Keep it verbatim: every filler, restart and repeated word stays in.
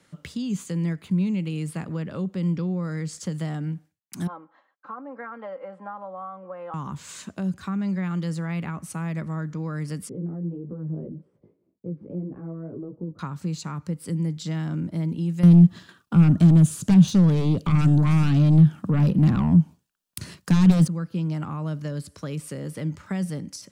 peace in their communities that would open doors to them. Um, common ground is not a long way off. Uh, common ground is right outside of our doors. It's in our neighborhoods. It's in our local coffee shop. It's in the gym, and even um, and especially online right now. God is working in all of those places and present